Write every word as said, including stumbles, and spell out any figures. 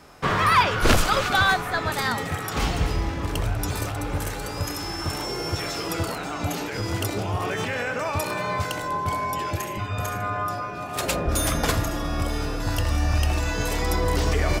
Hey! Go find someone else! Just to the ground if you wanna get up. You need